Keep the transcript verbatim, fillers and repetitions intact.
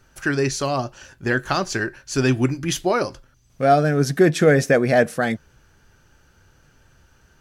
after they saw their concert so they wouldn't be spoiled. Well, then it was a good choice that we had Frank.